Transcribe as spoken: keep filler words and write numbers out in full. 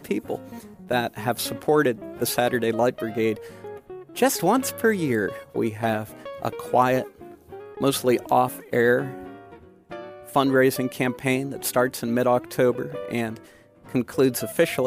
people that have supported the Saturday Light Brigade. Just once per year, we have a quiet, mostly off-air fundraising campaign that starts in mid-October and concludes officially